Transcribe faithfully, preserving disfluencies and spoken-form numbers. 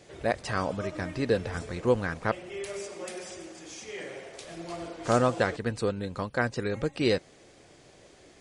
และชาวอเมริกันที่เดินทางไปร่วมงานครับเพราะนอกจากจะเป็นส่วนหนึ่งของการเฉลิมพระเกียรติ